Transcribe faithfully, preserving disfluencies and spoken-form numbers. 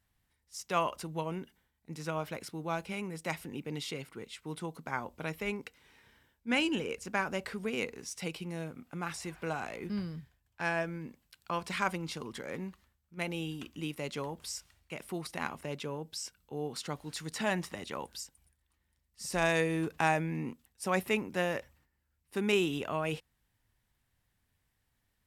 start to want and desire flexible working, there's definitely been a shift, which we'll talk about. But I think mainly it's about their careers taking a, a massive blow. Mm. Um, after having children, many leave their jobs, get forced out of their jobs, or struggle to return to their jobs. So, um, so I think that for me, I